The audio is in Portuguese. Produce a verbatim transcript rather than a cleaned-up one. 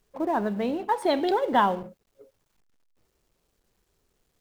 Curava, é bem, assim, é bem legal.